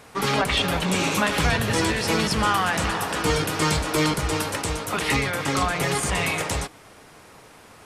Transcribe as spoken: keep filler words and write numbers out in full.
Reflection of me. My friend is losing his mind for fear of going insane.